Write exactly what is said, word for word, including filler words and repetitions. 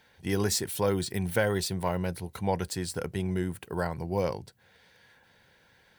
the illicit flows in various environmental commodities that are being moved around the world.